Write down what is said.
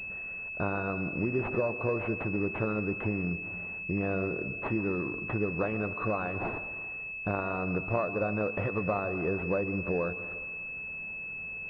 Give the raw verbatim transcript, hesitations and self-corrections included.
Um, we just draw closer to the return of the King, you know, to the to the reign of Christ, um, the part that I know everybody is waiting for.